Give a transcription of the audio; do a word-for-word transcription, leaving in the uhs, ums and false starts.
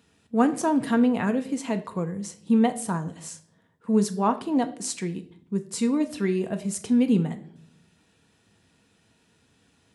Once on coming out of his headquarters, he met Silas, who was walking up the street with two or three of his committee men.